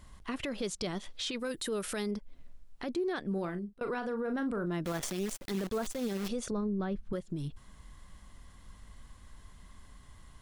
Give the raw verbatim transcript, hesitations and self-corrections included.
After his death, she wrote to a friend, "I do not mourn, but rather remember my blessings and the blessing of his long life with me."